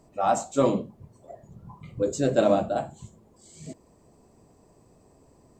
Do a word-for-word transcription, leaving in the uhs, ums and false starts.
రాష్ట్రం వచ్చిన తర్వాత